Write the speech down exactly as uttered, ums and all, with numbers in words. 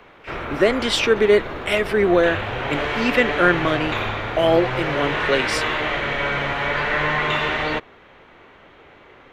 then distribute it everywhere and even earn money all in one place.